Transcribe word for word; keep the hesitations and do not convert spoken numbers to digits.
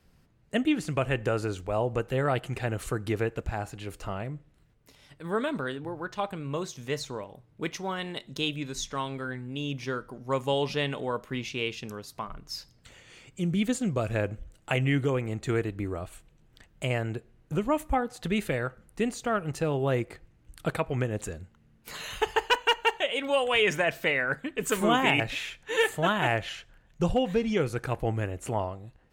And Beavis and Butthead does as well, but there I can kind of forgive it the passage of time. Remember, we're, we're talking most visceral. Which one gave you the stronger knee-jerk revulsion or appreciation response? In Beavis and Butthead, I knew going into it it'd be rough. And the rough parts, to be fair, didn't start until, like, a couple minutes in. In what way is that fair? It's a Flash, movie. Flash. The whole video's a couple minutes long.